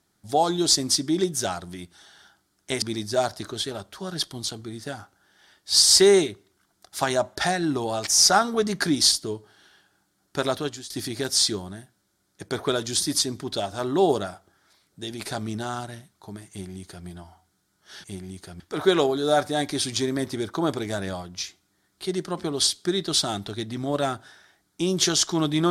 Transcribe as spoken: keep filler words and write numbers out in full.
Voglio sensibilizzarvi e sensibilizzarti così è la tua responsabilità. Se fai appello al sangue di Cristo per la tua giustificazione e per quella giustizia imputata, allora devi camminare come Egli camminò. Egli camminò. Per quello voglio darti anche i suggerimenti per come pregare oggi. Chiedi proprio allo Spirito Santo che dimora in ciascuno di noi